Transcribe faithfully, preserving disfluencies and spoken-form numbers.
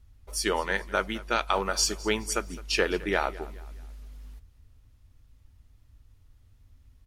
Questa situazione dà vita a una sequenza di celebri album.